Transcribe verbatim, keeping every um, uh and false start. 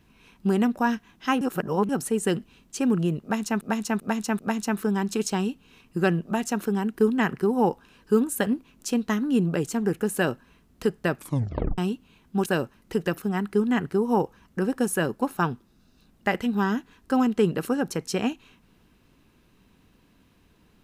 mười năm qua, hai bộ phận phối hợp xây dựng trên một nghìn ba trăm phương án chữa cháy, gần ba trăm phương án cứu nạn cứu hộ, hướng dẫn trên tám nghìn bảy trăm lượt cơ sở thực tập phòng cháy, một sở thực tập phương án cứu nạn cứu hộ đối với cơ sở quốc phòng. Tại Thanh Hóa, Công an tỉnh đã phối hợp chặt chẽ